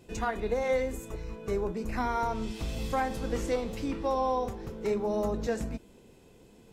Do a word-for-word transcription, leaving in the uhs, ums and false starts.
Target is, they will become friends with the same people, they will just be